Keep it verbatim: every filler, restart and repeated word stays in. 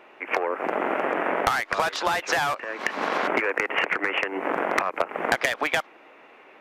Four. Alright, clutch lights out. You gotta pay this information, Papa. Okay, we got